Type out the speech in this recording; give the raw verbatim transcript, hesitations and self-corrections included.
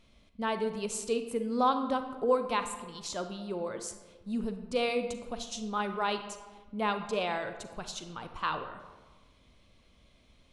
Neither the estates in Languedoc or Gascony shall be yours. You have dared to question my right, now dare to question my power.